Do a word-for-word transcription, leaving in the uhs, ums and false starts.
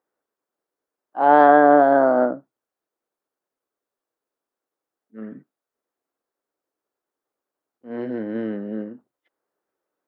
ああ。うん。うんうんうん。